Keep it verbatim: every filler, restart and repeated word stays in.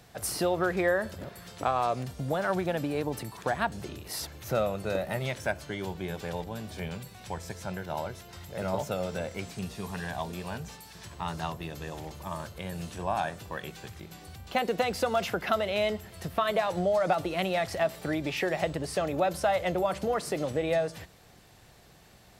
That's silver here. Yep. Um, when are we going to be able to grab these? So the N E X X three will be available in June for six hundred dollars, and cool. also the eighteen two hundred L E lens uh, that will be available uh, in July for eight hundred fifty dollars. Kenta, thanks so much for coming in. To find out more about the N E X F three, be sure to head to the Sony website, and to watch more Signal videos,